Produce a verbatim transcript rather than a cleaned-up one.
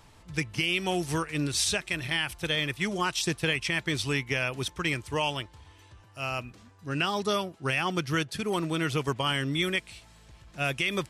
the game over in the second half today. And if you watched it today, Champions League uh, was pretty enthralling. Um, Ronaldo, Real Madrid, two to one winners over Bayern Munich. Uh, game of